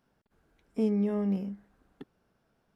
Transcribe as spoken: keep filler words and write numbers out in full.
인연이